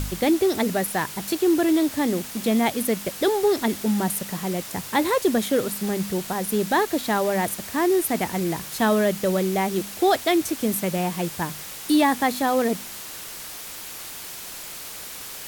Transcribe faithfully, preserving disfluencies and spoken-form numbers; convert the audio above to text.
gandun albasa a cikin birnin Kano, jana'izar da ɗimbin al'umma suka halatta. Alhaji Bashir Usman Tofa zai baka shawara tsakaninsa da Allah, shawarar da wallahi ko ɗan cikinsa da ya haifa iyaka shawarar